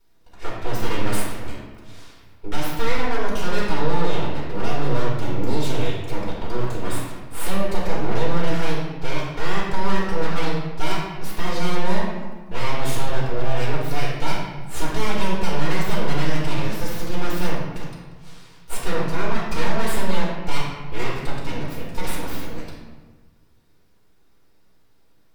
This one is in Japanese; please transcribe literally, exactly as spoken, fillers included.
発表しています。ガスト映画のキャラが多いドラムワークのにじゅういっきょうが届きます。選曲もりもり入ってアートワークも入ってスタジオもライブ収録裏もついて初回限定ななせんななひゃくえん安すぎませんか。しかも買う場所によって予約特典がついたりしますよね。